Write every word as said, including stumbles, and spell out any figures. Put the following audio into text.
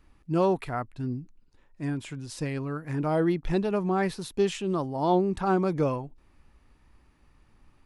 "No, Captain," answered the sailor, "and I repented of my suspicion a long time ago."